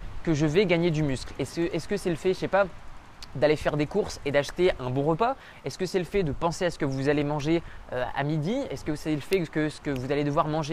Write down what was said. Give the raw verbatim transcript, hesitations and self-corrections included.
que je vais gagner du muscle? Est-ce, est-ce que c'est le fait, je sais pas, d'aller faire des courses et d'acheter un bon repas? Est-ce que c'est le fait de penser à ce que vous allez manger euh, à midi? Est-ce que c'est le fait que ce que vous allez devoir manger